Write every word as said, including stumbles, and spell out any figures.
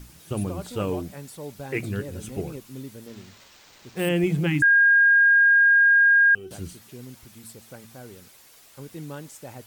someone so ignorant in the sport. And he's made... German producer Frank Farian, and within months they had